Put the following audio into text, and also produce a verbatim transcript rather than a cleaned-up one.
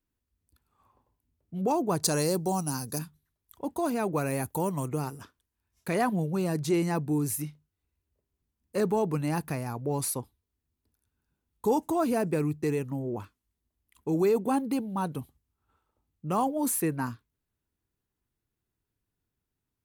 Mgbe ọ gwachara ebe ọ na-aga, oke ọhịa gwara ya ka ọ nọdụ ala ka ya nwe onwe ya jee ya bụ ozi ebe ọ bụ na ya ka ya agba ọsọ. Ka oke ọhịa bịarutere n'ụwa, o wee gwa ndị mmadụ na ọnwụ si na